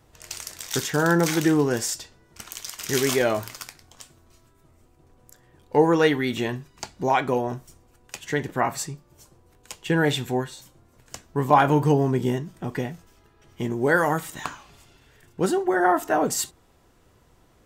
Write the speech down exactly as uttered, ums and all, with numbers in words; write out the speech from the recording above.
Return of the Duelist. Here we go. Overlay Regen. Block Golem. Strength of Prophecy. Generation Force. Revival Golem again. Okay. And Where Art Thou? Wasn't Where Art Thou exp